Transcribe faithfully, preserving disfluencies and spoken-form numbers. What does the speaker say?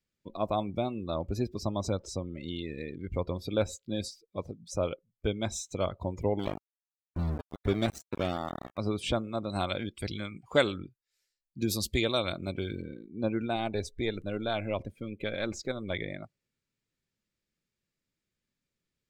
att använda. Och precis på samma sätt som i, vi pratade om Celeste nyss, att så här, bemästra kontrollen. Bemästra, alltså känna den här utvecklingen själv. Du som spelare, när du, när du lär dig spelet, när du lär hur allting funkar, älskar den där grejen.